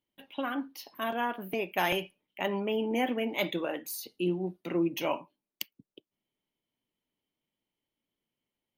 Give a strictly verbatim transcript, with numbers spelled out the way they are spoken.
plant ar arddegau gan Meinir Wyn Edwards yw brwydro.